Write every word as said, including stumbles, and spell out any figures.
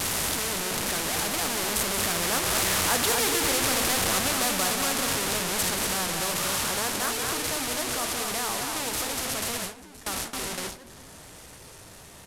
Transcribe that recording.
சொல்லியிருக்காங்க. அது அவங்க என்ன சொல்லியிருக்காங்கன்னா, அர்ஜுன் ரெட்டி திரைப்படத்தை தமிழில் வருமானத்தை பேரில் யூஸ் பண்ணிதான் இருந்தோம். ஆனால் நாங்கள் கொடுத்த முதல் காப்பியை விட அவங்க ஒப்படைக்கப்பட்ட